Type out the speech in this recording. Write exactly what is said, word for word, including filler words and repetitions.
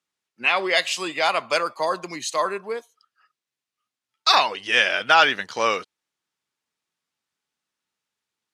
now we actually got a better card than we started with? Oh, yeah. Not even close.